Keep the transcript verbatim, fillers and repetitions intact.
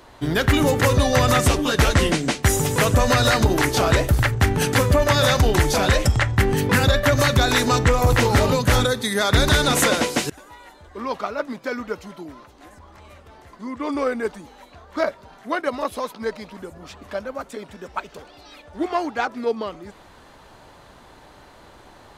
Nekli wofodu wana sokle jogging. Kotomala mu chale. Kotomala mu chale. Nyade kama gali magloto. Look at you had an answer. Look, let me tell you the truth. You don't know anything. Hey, when the man saw snake into the bush, he can never turn into the python. Woman without no man is